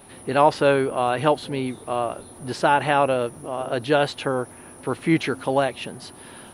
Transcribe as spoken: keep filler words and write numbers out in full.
It also uh, helps me uh, decide how to uh, adjust her for future collections.